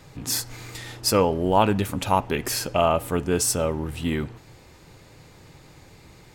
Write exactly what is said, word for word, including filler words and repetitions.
So a lot of different topics uh, for this uh, review.